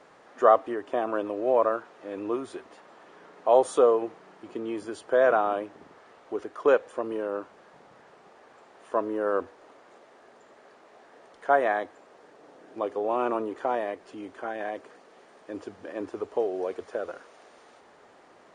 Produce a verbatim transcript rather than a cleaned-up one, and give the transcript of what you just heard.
drop your camera in the water and lose it. Also, you can use this pad eye with a clip from your from your kayak, like a line on your kayak to your kayak and to, and to the pole like a tether.